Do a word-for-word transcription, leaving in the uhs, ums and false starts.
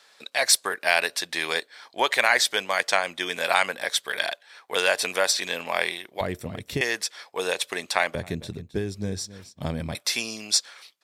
an expert at it to do it. What can I spend my time doing that I'm an expert at? Whether that's investing in my wife and my kids, whether that's putting time back into the business, um, and my teams.